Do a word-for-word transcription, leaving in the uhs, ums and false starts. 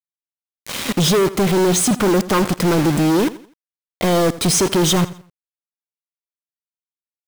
Je te remercie pour le temps que tu m'as dédié. Euh, tu sais que j'apprécie